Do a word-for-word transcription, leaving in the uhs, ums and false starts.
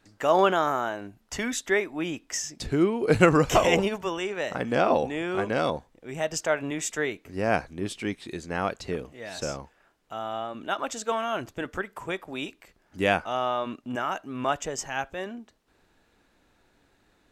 Going on two straight weeks. Two in a row. Can you believe it? I know. New, I know. We had to start a new streak. Yeah, new streak is now at two. Yes. So, um, not much is going on. It's been a pretty quick week. Yeah. Um, not much has happened.